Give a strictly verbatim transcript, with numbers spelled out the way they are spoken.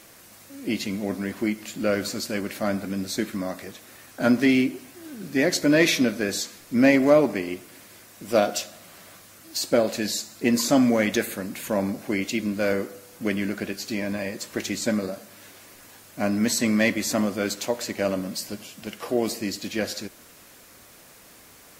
eating ordinary wheat loaves as they would find them in the supermarket. And the, the explanation of this may well be that spelt is in some way different from wheat, even though when you look at its D N A it's pretty similar, and missing maybe some of those toxic elements that, that cause these digestive